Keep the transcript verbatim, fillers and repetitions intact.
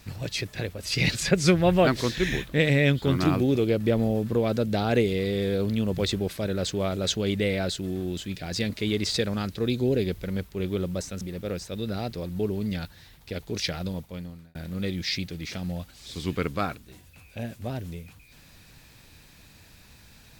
Non accettare pazienza, insomma, poi è un contributo, è un contributo che abbiamo provato a dare e ognuno poi si può fare la sua, la sua idea su, sui casi. Anche ieri sera un altro rigore che per me pure quello abbastanza bile, però è stato dato al Bologna che ha accorciato, ma poi non, non è riuscito, diciamo. Sto super Vardi. Eh, Vardi.